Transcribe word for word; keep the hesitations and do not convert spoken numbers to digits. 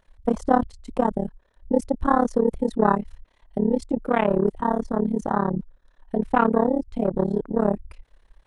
They started together, Mister Palliser with his wife, and Mister Grey with Alice on his arm, and found all the tables at work.